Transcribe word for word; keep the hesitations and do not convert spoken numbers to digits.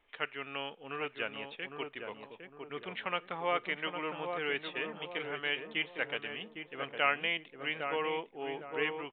শিক্ষার জন্য অনুরোধ জানিয়েছে কর্তৃপক্ষ। নতুন শনাক্ত হওয়া কেন্দ্রগুলোর মধ্যে রয়েছে মিকেলহ্যামের কিডস একাডেমি এবং টার্নেইড, গ্রিনসবরো ও ব্রেভব্রুক